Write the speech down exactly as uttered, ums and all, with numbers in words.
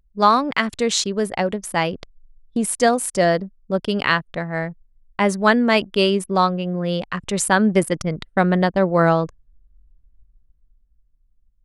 Long after she was out of sight, he still stood, looking after her, as one might gaze longingly after some visitant from another world.